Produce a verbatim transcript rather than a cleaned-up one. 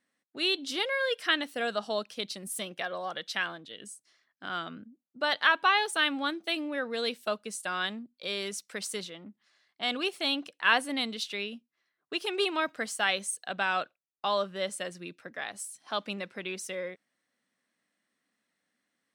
We generally kind of throw the whole kitchen sink at a lot of challenges. Um, but at Biozyme, one thing we're really focused on is precision. And we think, as an industry, we can be more precise about all of this as we progress, helping the producer